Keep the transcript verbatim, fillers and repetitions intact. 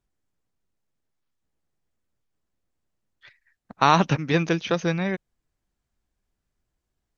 Ah, también del Schwarzenegger.